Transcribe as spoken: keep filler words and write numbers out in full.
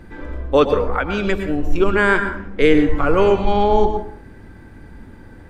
Otro, a mí me funciona el palomo